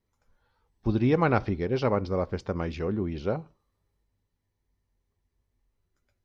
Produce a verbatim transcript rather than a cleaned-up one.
Podríem anar a Figueres abans de la festa major, Lluïsa?